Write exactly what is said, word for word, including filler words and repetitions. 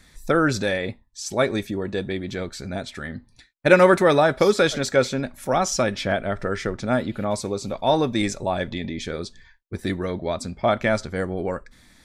Thursday, slightly fewer dead baby jokes in that stream. Head on over to our live post-session discussion, Frostside Chat, after our show tonight. You can also listen to all of these live D and D shows with the Rogue Watson podcast, available